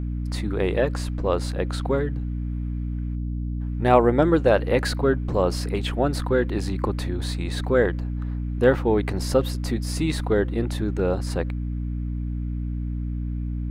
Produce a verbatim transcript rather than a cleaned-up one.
two a x plus x squared. Now remember that x squared plus h one squared is equal to c squared. Therefore we can substitute c squared into the second